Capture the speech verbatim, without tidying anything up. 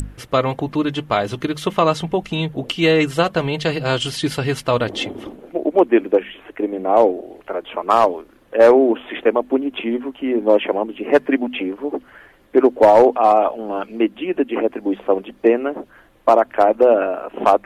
para uma cultura de paz. Eu queria que o senhor falasse um pouquinho o que é exatamente a, a justiça restaurativa. O modelo da justiça criminal tradicional é o sistema punitivo que nós chamamos de retributivo, pelo qual há uma medida de retribuição de pena para cada fato